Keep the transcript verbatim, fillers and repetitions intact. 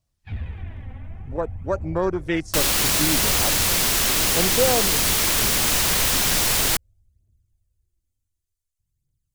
what what motivates us to do that. And then